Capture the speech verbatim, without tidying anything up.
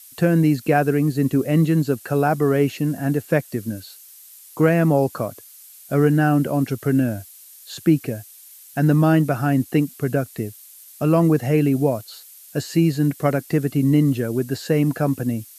turn these gatherings into engines of collaboration and effectiveness. Graham Alcott, a renowned entrepreneur, speaker, and the mind behind Think Productive, along with Haley Watts, a seasoned productivity ninja with the same company,